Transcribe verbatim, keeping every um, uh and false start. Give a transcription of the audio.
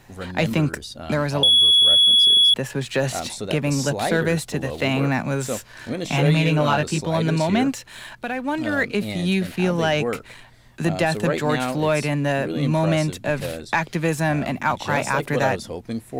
remembers I think um, there was a, all of those references. This was just um, so giving lip service to the thing that was so animating a lot of people in the moment. Here. But I wonder um, if and, you and feel like work. the death uh, so right of George now, Floyd and the really moment of activism um, and outcry after like that